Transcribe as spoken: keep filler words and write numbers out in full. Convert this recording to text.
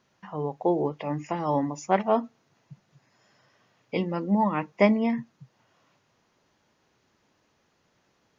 وقوة عنفها ومسارها. المجموعة التانية